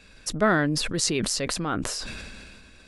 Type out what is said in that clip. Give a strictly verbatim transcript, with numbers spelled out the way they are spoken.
Burns received six months.